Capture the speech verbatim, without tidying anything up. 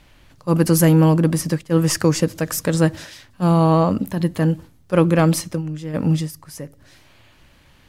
koho by to zajímalo, kdo by si to chtěl vyzkoušet, tak skrze uh, tady ten program si to může, může zkusit.